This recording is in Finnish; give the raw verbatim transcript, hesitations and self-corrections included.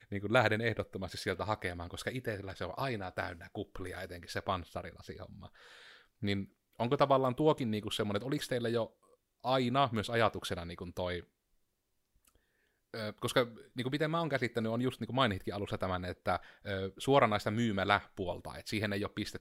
niin kuin lähden ehdottomasti sieltä hakemaan, koska itsellä se on aina täynnä kuplia, etenkin se panssarilasi-homma. Niin onko tavallaan tuokin niin kuin semmoinen, että oliko teillä jo aina myös ajatuksena niin kuin toi, koska niin kuin miten mä oon käsittänyt, on just niin kuin mainitkin alussa tämän, että suoranaista myymäläpuolta, että siihen ei ole pistetty